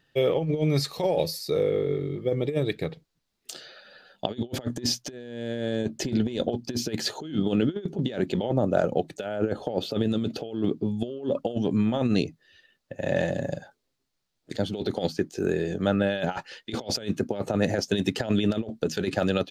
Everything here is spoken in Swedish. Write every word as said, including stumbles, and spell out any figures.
Eh, omgångens chas, eh, vem är det, Rickard? Ja, vi går faktiskt eh, till V åttiosex sju och nu är vi på Bjerkebanan där och där chasar vi nummer tolv Wall of Money. Eh, det kanske låter konstigt, men eh, vi chasar inte på att han, hästen inte kan vinna loppet, för det kan ju naturligtvis